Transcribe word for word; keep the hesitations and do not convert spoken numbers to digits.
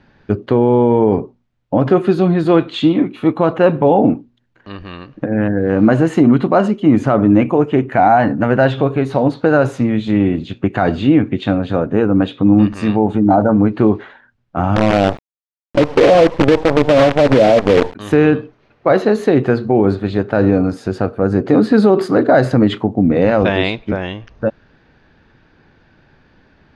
Eu tô. Ontem eu fiz um risotinho que ficou até bom. Uhum. É, mas assim, muito basiquinho, sabe? Nem coloquei carne. Na verdade, coloquei só uns pedacinhos de, de picadinho que tinha na geladeira, mas tipo, não Uhum. desenvolvi nada muito. Ah, é que é, que vou talvez dar uma variável. Uhum. Você, quais receitas boas vegetarianas você sabe fazer? Tem uns risotos legais também de cogumelo, desse Tem, tipo. tem.